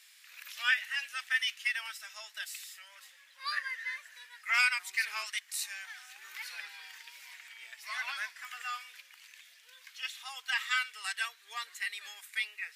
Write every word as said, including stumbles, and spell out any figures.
Right, hands up any kid who wants to hold their sword. Grown-ups can hold it too. Yes. Come along. Just hold the handle, I don't want any more fingers.